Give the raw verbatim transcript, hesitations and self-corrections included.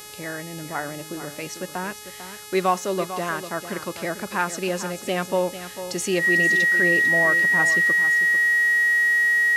care in an environment if we were faced with that. We've also looked at our critical care capacity as an example to see if we needed to create more capacity for